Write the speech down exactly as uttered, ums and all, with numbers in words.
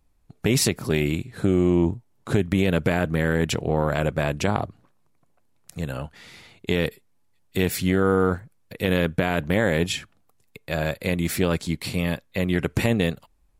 basically who could be in a bad marriage or at a bad job. You know, it, if you're in a bad marriage uh, and you feel like you can't, and you're dependent